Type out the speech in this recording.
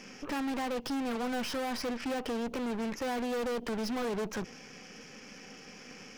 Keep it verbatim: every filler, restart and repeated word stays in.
Kamerarekin egun osoa selfieak egiten ibiltzeari ere turismo deritzot.